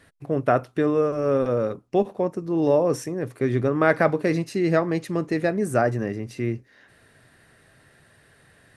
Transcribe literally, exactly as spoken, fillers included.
contato pela por conta do LoL, assim, né? Fiquei jogando, mas acabou que a gente realmente manteve a amizade, né? A gente